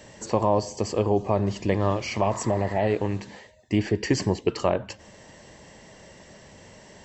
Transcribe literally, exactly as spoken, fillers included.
voraus, dass Europa nicht länger Schwarzmalerei und Defätismus betreibt.